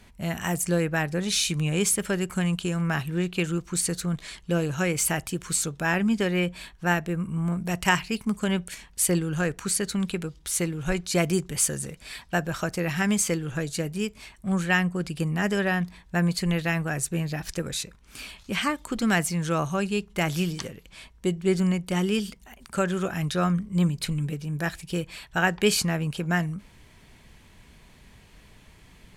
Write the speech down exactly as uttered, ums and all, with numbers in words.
از لایه بردار شیمیایی استفاده کنین که اون محلولی که روی پوستتون لایه‌های سطحی پوست رو برمی‌داره و به و تحریک میکنه سلول‌های پوستتون که به سلول‌های جدید بسازه و به خاطر همین سلول‌های جدید اون رنگو دیگه ندارن و میتونه رنگو از بین رفته باشه. هر کدوم از این راه‌ها یک دلیلی داره. بدون دلیل کاری رو انجام نمیتونیم بدیم. وقتی که فقط بشنوین که من